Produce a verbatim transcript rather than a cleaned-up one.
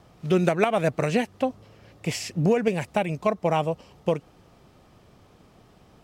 donde hablaba de proyectos que vuelven a estar incorporados por